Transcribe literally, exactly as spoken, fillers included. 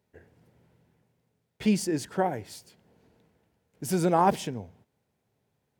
Peace is Christ. This isn't optional.